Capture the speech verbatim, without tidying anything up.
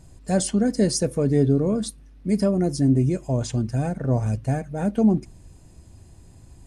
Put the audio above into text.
در صورت استفاده درست میتواند زندگی آسانتر، راحتتر و حتی ممکن